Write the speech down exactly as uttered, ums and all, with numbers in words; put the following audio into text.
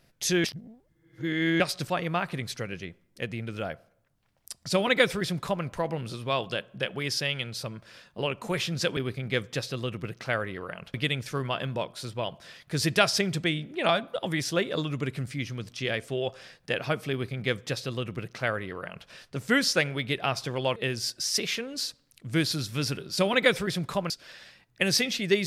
to justify your marketing strategy at the end of the day. So I want to go through some common problems as well that, that we're seeing, and some a lot of questions that we, we can give just a little bit of clarity around. We're getting through my inbox as well, because it does seem to be, you know, obviously a little bit of confusion with G A four that hopefully we can give just a little bit of clarity around. The first thing we get asked a lot is sessions versus visitors. So I want to go through some comments, and essentially these